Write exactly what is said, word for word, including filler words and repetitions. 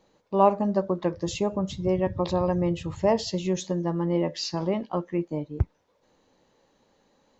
L'òrgan de contractació considera que els elements oferts s'ajusten de manera excel·lent al criteri.